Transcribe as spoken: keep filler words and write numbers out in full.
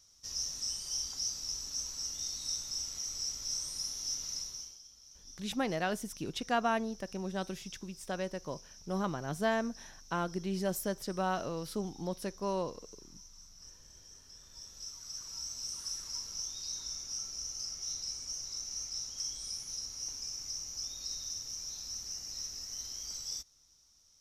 Když mají nerealistické očekávání, tak je možná trošičku víc stavět jako nohama na zem, a když zase třeba jsou moc jako